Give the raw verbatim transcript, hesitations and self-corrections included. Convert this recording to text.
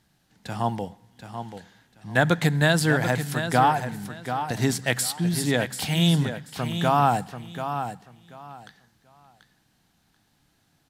to humble, to humble. Nebuchadnezzar, Nebuchadnezzar had forgotten, had forgotten that his exousia, that his exousia came, came from God. From God.